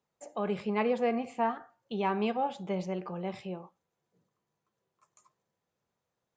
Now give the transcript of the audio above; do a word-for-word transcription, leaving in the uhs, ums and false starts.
originarios de Niza y amigos desde el colegio.